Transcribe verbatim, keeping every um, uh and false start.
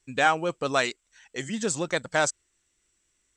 down with, but like if you just look at the past